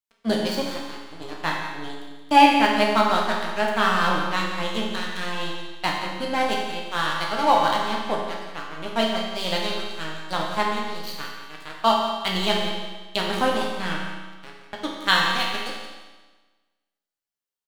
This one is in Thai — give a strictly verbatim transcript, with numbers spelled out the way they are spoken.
เหมือนไม่ใช่ผ่าตัดในอาการแบบนี้เช่นการใช้ความร้อนจากอัลตราซาวด์การใช้ เอ็ม อาร์ ไอ แบบเป็นขึ้นได้เหล็กไฟฟ้าแต่ก็ต้องบอกว่าอันนี้ผลการศึกษามันไม่ค่อยชัดเจนและในบางครั้งเราแทบไม่มีใช้นะคะก็อันนี้ยังยังไม่ค่อยแนะนำและสุดท้ายเนี่ย